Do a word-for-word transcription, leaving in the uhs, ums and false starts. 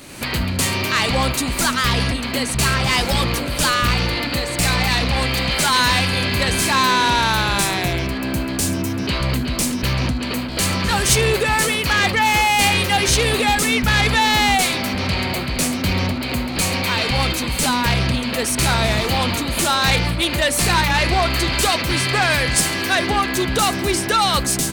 I want to fly in the sky, I want to fly in the sky, I want to fly in the sky. No sugar in my brain, no sugar in my vein. I want to fly in the sky, I want to fly in the sky, I want to talk with birds, I want to talk with dogs.